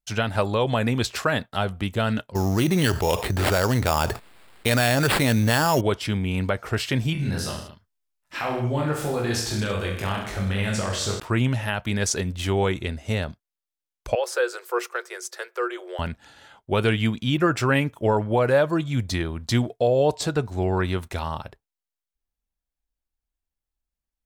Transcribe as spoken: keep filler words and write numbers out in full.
Mister John, hello, my name is Trent. I've begun reading your book, Desiring God, and I understand now what you mean by Christian hedonism. How wonderful it is to know that God commands our supreme happiness and joy in Him. Paul says in First Corinthians ten thirty-one, whether you eat or drink or whatever you do, do all to the glory of God.